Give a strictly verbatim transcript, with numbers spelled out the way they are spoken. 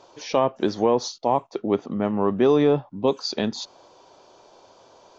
The gift shop is well stocked with memorabilia, books and